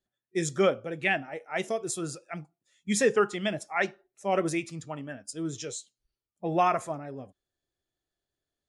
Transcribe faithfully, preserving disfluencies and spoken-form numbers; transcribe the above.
is good. But again, I, I thought this was, um, you say thirteen minutes. I thought it was eighteen, twenty minutes. It was just a lot of fun. I love it.